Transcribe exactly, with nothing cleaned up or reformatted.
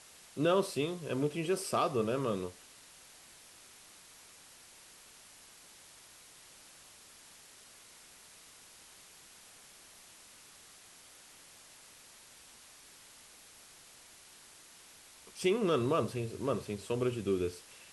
Não, sim, é muito engessado, né, mano? Sim, mano, mano, sem, mano, sem sombra de dúvidas.